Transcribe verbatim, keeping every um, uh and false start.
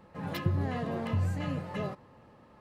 Marroncito.